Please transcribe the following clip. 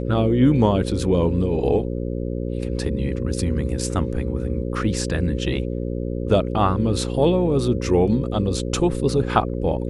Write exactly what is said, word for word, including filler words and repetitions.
Now you might as well know," he continued, resuming his thumping with increased energy, "that I'm as hollow as a drum and as tough as a hat box.